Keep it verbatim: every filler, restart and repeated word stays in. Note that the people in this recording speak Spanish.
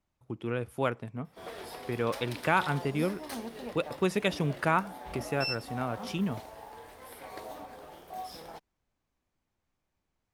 culturales fuertes, ¿no? Pero el K anterior, ¿puede ser que haya un K que sea relacionado a chino?